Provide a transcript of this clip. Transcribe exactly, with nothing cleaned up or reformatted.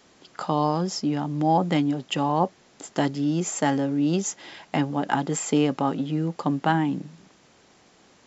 because you are more than your job, studies, salaries and what others say about you combined.